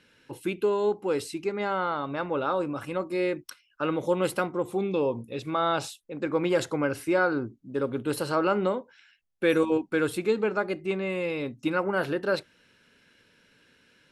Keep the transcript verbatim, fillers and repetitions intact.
Fito, pues sí que me ha, me ha molado. Imagino que a lo mejor no es tan profundo, es más, entre comillas, comercial de lo que tú estás hablando, pero, pero sí que es verdad que tiene, tiene algunas letras